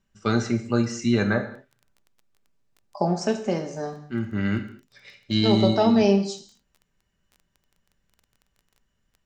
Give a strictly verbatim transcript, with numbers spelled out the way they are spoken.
infância influencia, né? Com certeza. Uhum. Não, E totalmente.